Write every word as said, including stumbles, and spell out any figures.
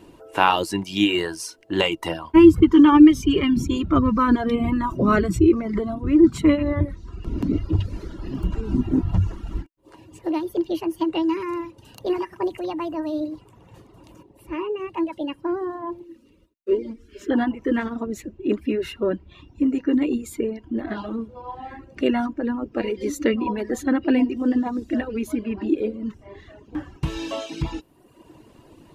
thousand years later. Guys, dito na kami C M C. Pababa na rin. Nakuha lang si Imelda ng wheelchair. So guys, infusion center na. Tinulak ako ni Kuya, by the way. Sana tanggapin ako. So nandito na nga kami sa infusion. Hindi ko naisip na ano, kailangan pala magpa-register ni Imelda. Sana pala hindi muna namin pinauwi si B B N.